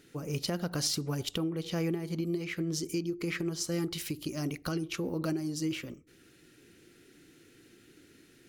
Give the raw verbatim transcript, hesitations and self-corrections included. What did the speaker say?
ekyakakasibwa ekitongole kya United Nations Educational, Scientific and Cultural Organization.